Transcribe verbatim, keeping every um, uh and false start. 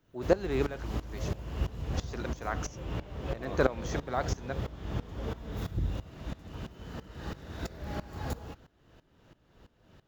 وده اللي بيجيب لك الموتيفيشن، مش مش العكس. يعني انت لو مشيت بالعكس انك